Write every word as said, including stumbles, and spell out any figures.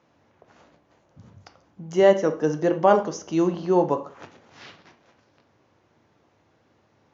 дятелка сбербанковский уебок